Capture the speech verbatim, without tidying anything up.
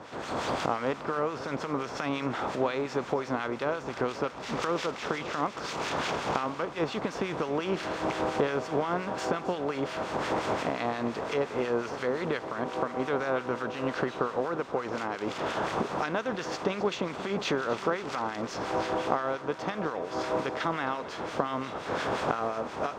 Um, it grows in some of the same ways that poison ivy does. It grows up, grows up tree trunks. Um, but as you can see, the leaf is one simple leaf, and it is very different from either that of the Virginia creeper or the poison ivy. Another distinguishing feature of grapevines are the tendrils that come out from uh,